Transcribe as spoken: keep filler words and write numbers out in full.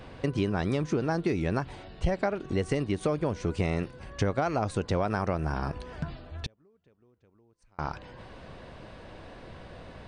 Tina Nyamshu Nan Do Yuna, Takar Lesendi Sogyong Shuken, Joga Lasu Tewana Rona.